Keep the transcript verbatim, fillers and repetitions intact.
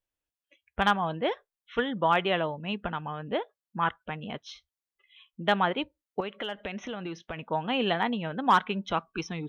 இப்போ நம்ம வந்து ஃபுல் பாடி அளவுமே இப்போ நம்ம வந்து மார்க் பண்ணியாச்சு. இந்த மாதிரி ஒயிட் கலர் பென்சில் வந்து யூஸ் பண்ணிக்கோங்க, இல்லைனா நீங்கள் வந்து மார்க்கிங் சாக் பீஸும் யூஸ்